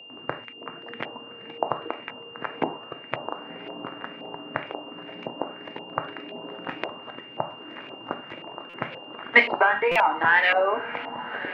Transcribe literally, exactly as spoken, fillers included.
Miss Bundy on nine oh.